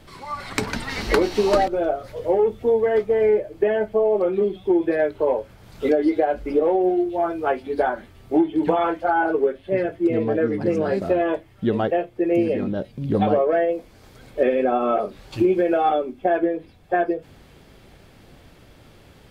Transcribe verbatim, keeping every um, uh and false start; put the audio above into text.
Would you rather old school reggae dancehall or new school dancehall? You know, you got the old one, like you got Buju Banton with Champion and everything like that. Your mic, Destiny and Cabaret, and uh, even um, Cabin, Cabin.